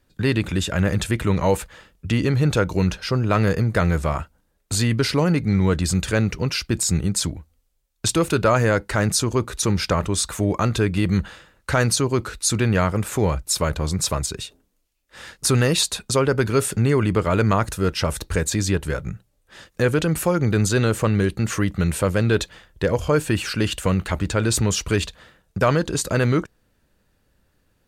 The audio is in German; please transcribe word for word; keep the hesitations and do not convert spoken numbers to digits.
lediglich eine Entwicklung auf, die im Hintergrund schon lange im Gange war. Sie beschleunigen nur diesen Trend und spitzen ihn zu. Es dürfte daher kein Zurück zum Status quo ante geben, kein Zurück zu den Jahren vor zweitausendzwanzig. Zunächst soll der Begriff neoliberale Marktwirtschaft präzisiert werden. Er wird im folgenden Sinne von Milton Friedman verwendet, der auch häufig schlicht von Kapitalismus spricht. Damit ist eine Möglichkeit